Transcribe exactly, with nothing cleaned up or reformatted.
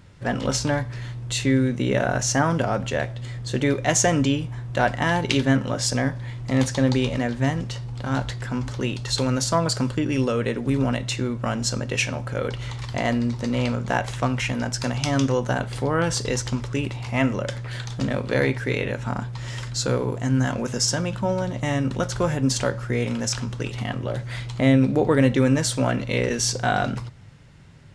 event listener to the uh, sound object. So do snd.add event listener, and it's going to be an event.complete. So when the song is completely loaded, we want it to run some additional code, and the name of that function that's going to handle that for us is complete handler. I know, very creative, huh? So end that with a semicolon, and let's go ahead and start creating this complete handler. And what we're going to do in this one is um,